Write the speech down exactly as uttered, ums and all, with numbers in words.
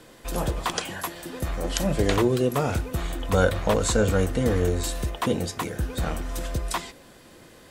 I was trying to figure out who was it by, but all it says right there is fitness gear. So